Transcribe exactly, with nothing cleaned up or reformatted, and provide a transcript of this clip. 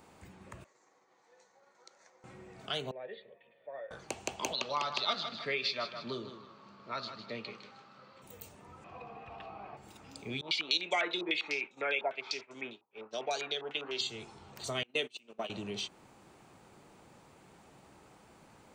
I ain't gonna lie, this shit be fire. I wanna watch it. I just be creating shit out the blue. I just be thinking. If you see anybody do this shit, you know they got this shit for me. And nobody never do this shit. Cause I ain't never seen nobody do this shit.